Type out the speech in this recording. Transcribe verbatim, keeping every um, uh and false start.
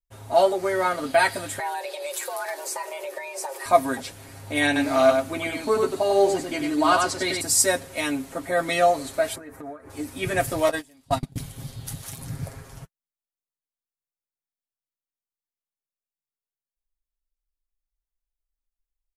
all the way around to the back of the trailer to give you two hundred seventy degrees of coverage. And uh, when you include the poles, it gives you lots of space to sit and prepare meals, especially if the, even if the weather's inclement.